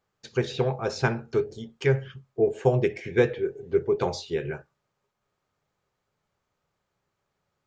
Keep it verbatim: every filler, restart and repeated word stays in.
Expression asymptotique au fond des cuvettes de potentiel.